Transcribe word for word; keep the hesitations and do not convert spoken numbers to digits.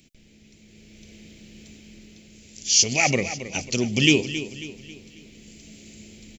Швабру отрублю.